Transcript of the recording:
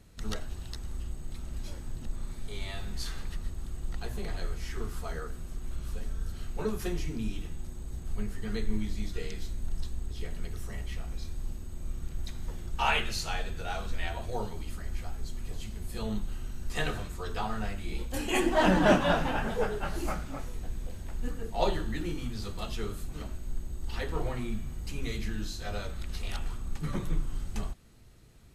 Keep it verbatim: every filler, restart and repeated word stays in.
Correct. And I think I have a surefire thing. One of the things you need when if you're going to make movies these days is you have to make a franchise. I decided that I was going to have a horror movie franchise because you can film ten of them for a dollar ninety-eight. All you really need is a bunch of you know, hyper horny teenagers at a camp.